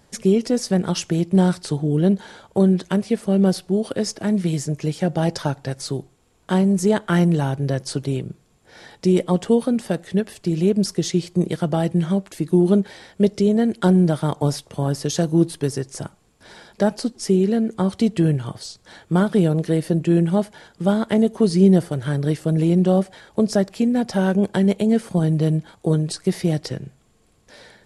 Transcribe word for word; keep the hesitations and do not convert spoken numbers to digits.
gilt es, wenn auch spät, nachzuholen, und Antje Vollmers Buch ist ein wesentlicher Beitrag dazu. Ein sehr einladender zudem. Die Autorin verknüpft die Lebensgeschichten ihrer beiden Hauptfiguren mit denen anderer ostpreußischer Gutsbesitzer. Dazu zählen auch die Dönhoffs. Marion Gräfin Dönhoff war eine Cousine von Heinrich von Lehndorff und seit Kindertagen eine enge Freundin und Gefährtin.